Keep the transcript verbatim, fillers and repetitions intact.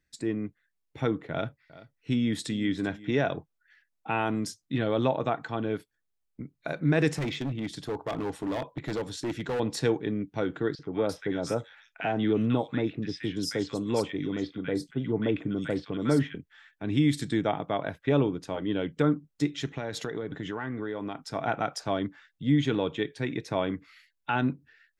in poker, he used to use an F P L. And, you know, a lot of that kind of meditation, he used to talk about an awful lot, because obviously if you go on tilt in poker, it's the worst thing ever. And you are not making decisions based on logic. You're making them based, you're making them based on emotion. And he used to do that about F P L all the time. You know, don't ditch a player straight away because you're angry on that t- at that time. Use your logic, take your time. And